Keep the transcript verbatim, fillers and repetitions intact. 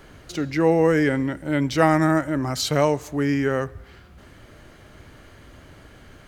Sister Joy and, and Jonna and myself, we uh,